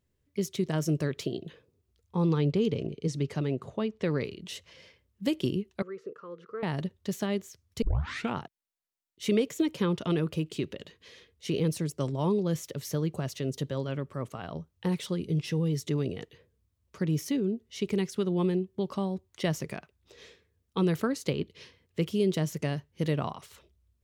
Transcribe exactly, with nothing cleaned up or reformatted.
is two thousand thirteen. Online dating is becoming quite the rage. Vicky, a recent college grad, decides to give it a shot. She makes an account on OkCupid. She answers the long list of silly questions to build out her profile and actually enjoys doing it. Pretty soon, she connects with a woman we'll call Jessica. On their first date, Vicky and Jessica hit it off.